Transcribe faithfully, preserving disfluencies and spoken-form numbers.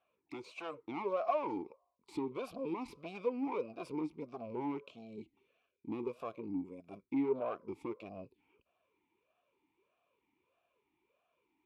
It's true. And I was like, oh, so this must be the one. This must be the marquee motherfucking movie. The earmark, the fucking...